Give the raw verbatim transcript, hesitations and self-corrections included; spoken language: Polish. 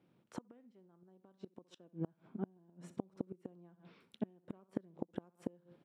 co będzie nam najbardziej potrzebne z punktu widzenia pracy, rynku pracy,